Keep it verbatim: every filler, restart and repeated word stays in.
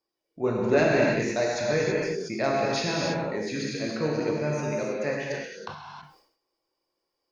When blending is activated, the alpha channel is used to encode the opacity of the texture.